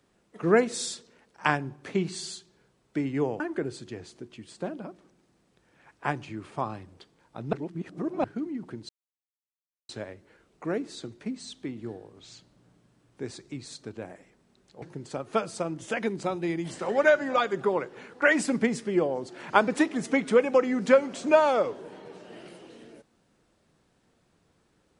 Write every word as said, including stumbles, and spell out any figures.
Grace and peace be yours. I'm going to suggest that you stand up and you find another whom you can say, grace and peace be yours this Easter day. Or first Sunday, second Sunday in Easter, or whatever you like to call it. Grace and peace be yours. And particularly speak to anybody you don't know.